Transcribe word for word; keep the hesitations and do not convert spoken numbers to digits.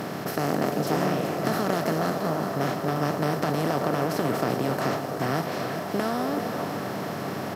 ใช่ถ้าเขารักกันมากพอนะน้องรักนะตอนนี้เราก็รู้สึกอยู่ฝ่ายเดียวค่ะนะน้อง